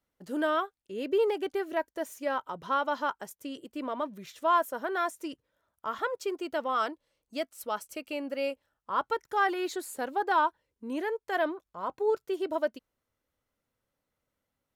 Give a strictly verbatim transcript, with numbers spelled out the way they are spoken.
अधुना AB negative रक्तस्य अभावः अस्ति इति मम विश्वासः नास्ति। अहं चिन्तितवान् यत् स्वास्थ्यकेन्द्रे आपत्कालेषु सर्वदा निरन्तरम् आपूर्तिः भवति।